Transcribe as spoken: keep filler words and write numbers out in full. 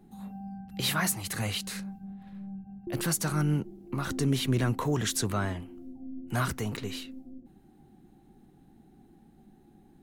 Ich weiß nicht recht. Etwas daran machte mich melancholisch zuweilen, nachdenklich.